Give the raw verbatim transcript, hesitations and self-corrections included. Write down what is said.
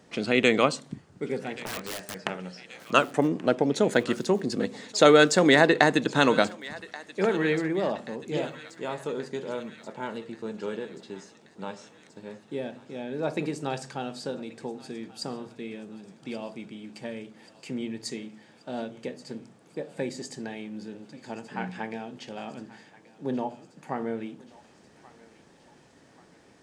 How you doing, guys? We're good, thank you. Yeah, thanks for having us. No problem, no problem at all. Thank you for talking to me. So, uh, tell me, how did how did the panel go? It went really, really well, I thought. Yeah, yeah, yeah I thought it was good. Um, apparently, people enjoyed it, which is nice to hear. Yeah, yeah. I think it's nice to kind of certainly talk to some of the um, the R V B U K community, uh, get to get faces to names, and kind of hang, hang out and chill out. And we're not primarily